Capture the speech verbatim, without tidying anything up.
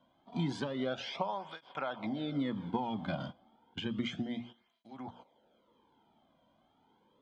izajaszowe pragnienie Boga, żebyśmy uruchomili